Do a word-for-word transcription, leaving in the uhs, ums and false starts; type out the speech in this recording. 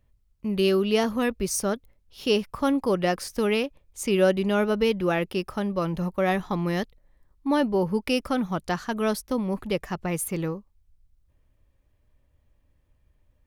দেউলিয়া হোৱাৰ পিছত শেষখন কোডাক ষ্ট'ৰে চিৰদিনৰ বাবে দুৱাৰকেইখন বন্ধ কৰাৰ সময়ত মই বহুকেইখন হতাশাগ্ৰস্ত মুখ দেখা পাইছিলোঁ।